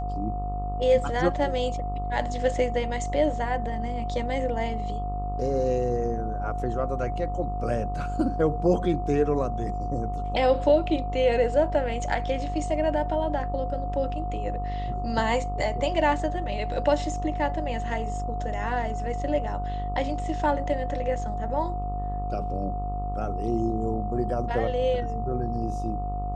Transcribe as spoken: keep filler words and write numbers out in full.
aqui. Mas eu, Exatamente. A feijoada de vocês daí é mais pesada, né? Aqui é mais leve. é, a feijoada daqui é completa. É o porco inteiro lá dentro. É o porco inteiro, exatamente. Aqui é difícil agradar paladar colocando o porco inteiro. Mas é, tem graça também. Eu eu posso te explicar também as raízes culturais, vai ser legal. A gente se fala então em outra ligação, tá bom? Tá bom. Valeu. Obrigado pela conversa, Valeu. viu, Lenice?